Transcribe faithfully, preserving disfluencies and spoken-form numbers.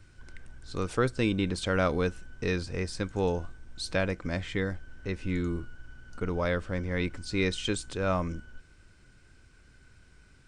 So the first thing you need to start out with is a simple static mesh here. If you go to wireframe here, you can see it's just um,